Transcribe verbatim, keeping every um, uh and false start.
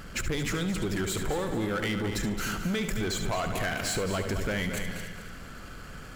Patrons, with your support, we are able to make this podcast. So I'd like to thank